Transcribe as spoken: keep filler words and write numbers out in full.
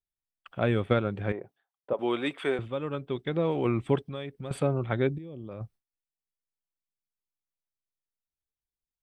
ايوه فعلا دي حقيقة. طب وليك في فالورانت وكده والفورتنايت مثلا والحاجات دي ولا؟